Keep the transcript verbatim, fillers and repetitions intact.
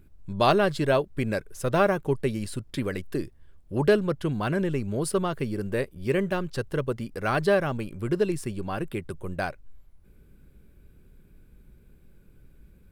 பாலாஜி ராவ் பின்னர் சதாரா கோட்டையை சுற்றி வளைத்து, உடல் மற்றும் மனநிலை மோசமாக இருந்த இரண்டாம் சத்ரபதி ராஜாராமை விடுதலை செய்யுமாறு கேட்டுக்கொண்டார்.